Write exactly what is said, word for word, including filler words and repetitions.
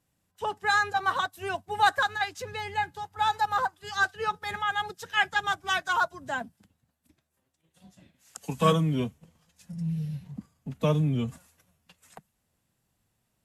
Toprağın da mı hatırı yok? Bu vatanlar için verilen toprağın da mı hatırı yok? Benim anamı çıkartamadılar daha buradan. Kurtarın diyor. Kurtarın diyor.